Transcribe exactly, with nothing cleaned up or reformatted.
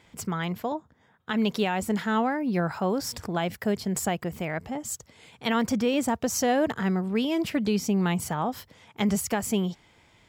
It's Mindful. I'm Nikki Eisenhower, your host, life coach, and psychotherapist. And on today's episode, I'm reintroducing myself and discussing